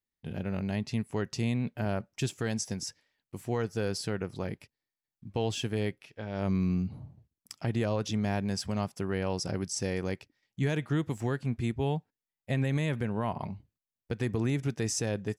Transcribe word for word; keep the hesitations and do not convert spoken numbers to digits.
I don't know, nineteen fourteen. Uh, just for instance, before the sort of like Bolshevik um, ideology madness went off the rails, I would say, like, you had a group of working people, and they may have been wrong, but they believed what they said. They